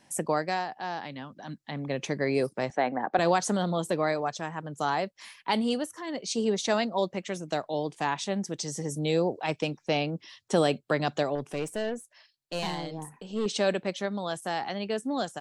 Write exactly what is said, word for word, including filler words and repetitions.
Gorga. Uh, I know I'm, I'm going to trigger you by saying that, but I watched some of the Melissa Gorga Watch What Happens Live, and he was kind of, she, he was showing old pictures of their old fashions, which is his new, I think, thing to like bring up their old faces. And oh, yeah. he showed a picture of Melissa, and then he goes, Melissa,